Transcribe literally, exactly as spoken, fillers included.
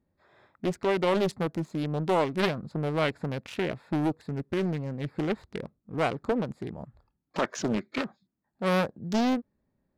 Vi ska idag lyssna till Simon Dahlgren som är verksamhetschef för vuxenutbildningen i Skellefteå. Välkommen Simon! Tack så mycket! Du